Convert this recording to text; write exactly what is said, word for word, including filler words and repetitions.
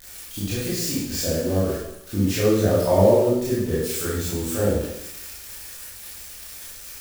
He took his seat beside Robert, who chose out all the tidbits for his new friend.